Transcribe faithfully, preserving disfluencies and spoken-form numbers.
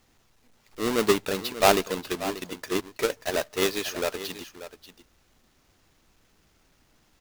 Uno dei principali contributi di Kripke è la tesi sulla rigidità.